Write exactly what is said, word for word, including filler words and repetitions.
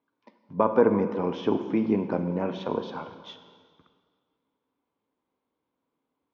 Va permetre al seu fill encaminar-se a les arts.